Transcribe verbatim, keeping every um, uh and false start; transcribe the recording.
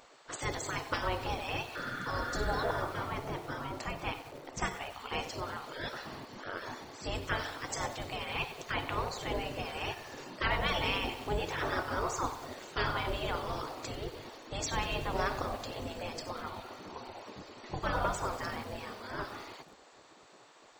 ဆက်တစ်ဆိုင်ပါဝင်ခဲ့တယ်။ကျွန်တော်တို့ပါဝင်တဲ့ပါဝင်ထိုက်တဲ့အချက်တွေကိုလည်းကျွန်တော်တို့ရှင်းတာအကြံပြုခဲ့တယ်။ item ဆွေးနွေးခဲ့တယ်။ဒါပေမဲ့လည်းဝန်ကြီးဌာနပေါင်းစုံပါဝင်ပြီးတော့ဒီရေးဆွဲရေးလုပ်ငန်းကော်မတီအနေနဲ့ကျွန်တော်တို့ပူးပေါင်းဆောင်ကြတဲ့နေရာမှာ